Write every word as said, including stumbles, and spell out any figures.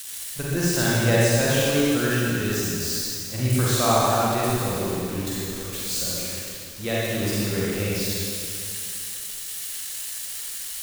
But this time he had specially urgent business, and he foresaw how difficult it would be to approach the subject. Yet he was in great haste.